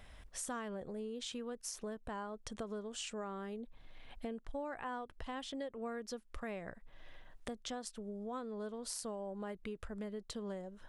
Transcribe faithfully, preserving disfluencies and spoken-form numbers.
Silently she would slip out to the little shrine and pour out passionate words of prayer that just one little soul might be permitted to live.